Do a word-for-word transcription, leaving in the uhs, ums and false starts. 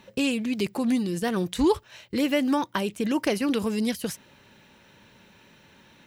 et élus des communes alentours. L'événement a été l'occasion de revenir sur